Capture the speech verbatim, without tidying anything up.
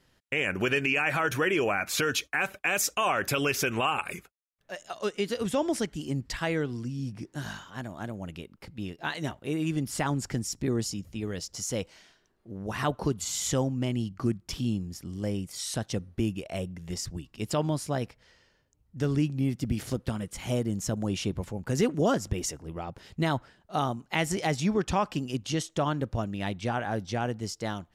And within the iHeartRadio app, search F S R to listen live. Uh, it, it was almost like the entire league. Uh, I don't. I don't want to get. Be. I know it even sounds conspiracy theorist to say, how could so many good teams lay such a big egg this week? It's almost like the league needed to be flipped on its head in some way, shape, or form, because it was basically, Rob. Now, um, as as you were talking, it just dawned upon me. I jotted I jotted this down.